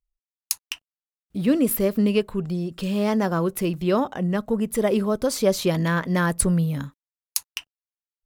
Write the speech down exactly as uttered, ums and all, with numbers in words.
UNICEF nĩ gĩkundi kĩheanaga ũteithio na kũgitĩra ihoto cia ciana na atumia.